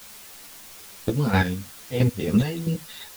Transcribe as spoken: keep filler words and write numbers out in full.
Đúng rồi, em thì em thấy